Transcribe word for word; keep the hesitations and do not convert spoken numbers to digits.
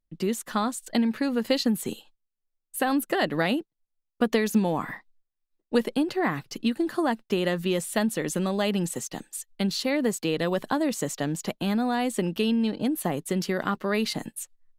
reduce costs, and improve efficiency. Sounds good, right? But there's more. With Interact, you can collect data via sensors in the lighting systems and share this data with other systems to analyze and gain new insights into your operations,